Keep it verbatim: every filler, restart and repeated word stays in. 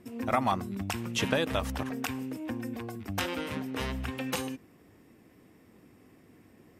Роман. Читает автор.